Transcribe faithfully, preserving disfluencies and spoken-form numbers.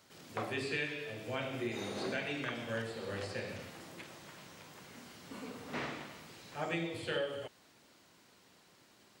the visit of one day study members of our Senate. Having observed